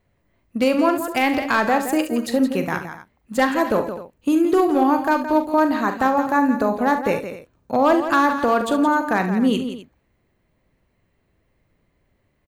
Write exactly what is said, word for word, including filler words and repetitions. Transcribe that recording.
demons and ᱟᱫᱟᱨᱥ ᱮ ᱩᱪᱷᱟᱹᱱ ᱠᱮᱫᱟ, ᱡᱟᱦᱟᱸ ᱫᱚ ᱦᱤᱱᱫᱩ ᱢᱚᱦᱟᱠᱟᱵᱽᱵᱚ ᱠᱷᱚᱱ ᱦᱟᱛᱟᱣ ᱟᱠᱟᱱ ᱫᱚᱦᱲᱟᱛᱮ ᱚᱞ ᱟᱨ ᱛᱚᱨᱡᱚᱢᱟ ᱟᱠᱟᱱ ᱢᱤᱫ